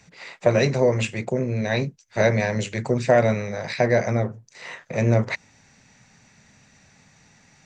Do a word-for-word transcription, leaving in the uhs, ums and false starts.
فالعيد هو مش بيكون عيد، فاهم؟ يعني مش بيكون فعلا حاجة أنا، إن